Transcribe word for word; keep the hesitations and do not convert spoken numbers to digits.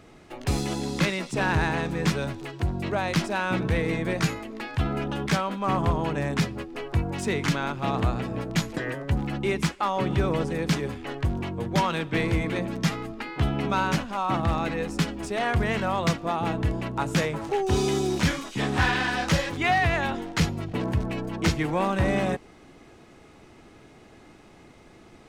Anytime is the right time, baby. Come on and take my heart. It's all yours if you want it, baby. My heart is tearing all apart. I say, ooh, you can have it. Yeah, if you want it.